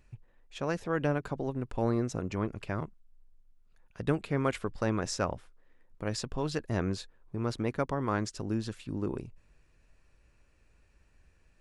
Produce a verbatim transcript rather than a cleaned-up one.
Shall I throw down a couple of Napoleons on joint account? I don't care much for play myself, but I suppose at Ems we must make up our minds to lose a few louis.